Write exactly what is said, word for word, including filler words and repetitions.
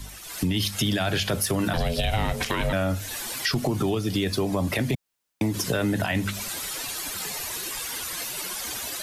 nicht die Ladestation, also jede kleine Schokodose, die jetzt irgendwo am Camping hängt, äh, mit ein.